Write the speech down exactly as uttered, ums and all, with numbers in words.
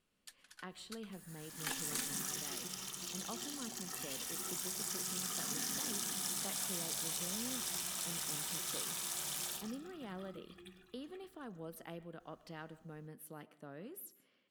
actually have made me who I am today. And often, like I said, it's the difficult things that we face that create resilience and empathy. And in reality, even if I was able to opt out of moments like those,